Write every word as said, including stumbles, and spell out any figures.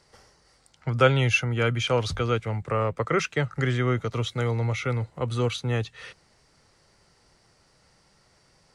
В дальнейшем я обещал рассказать вам про покрышки грязевые, которые установил на машину, обзор снять.